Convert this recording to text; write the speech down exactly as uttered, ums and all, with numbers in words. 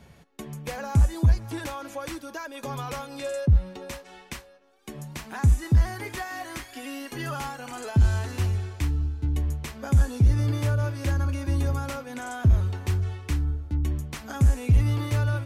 Girl, I've been waiting on for you to tell me come along, yeah. I see many try to keep you out of my life, but when you're giving me your love, then I'm giving you my love now. And when you're giving me your love,